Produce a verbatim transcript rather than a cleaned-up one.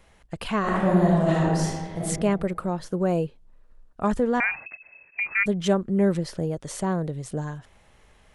A cat ran out of the house and scampered across the way. Arthur laughed. Arthur jumped nervously at the sound of his laugh.